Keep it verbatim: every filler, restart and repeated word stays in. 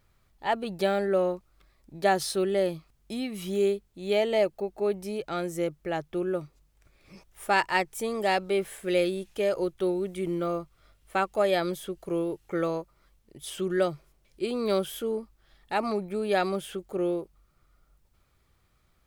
Abidjan lo ja Soleil i vie yele Cocody en ze plateau lo. Fa atinga be flei ke autoroute du Nord fa koyam su klo su lo. I nyon su amuju yam su kro